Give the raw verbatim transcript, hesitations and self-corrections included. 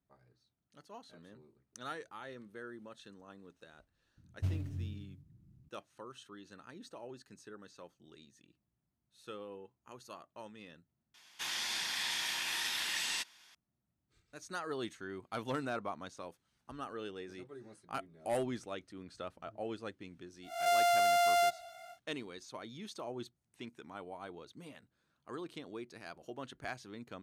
buys. That's awesome, Absolutely. man. And I, I am very much in line with that. I think the the first reason, I used to always consider myself lazy. So I always thought, oh, man. That's not really true. I've learned that about myself. I'm not really lazy. Nobody wants to do I nothing. always like doing stuff. I always like being busy. I like having a purpose. Anyways, so I used to always think that my why was, man, I really can't wait to have a whole bunch of passive income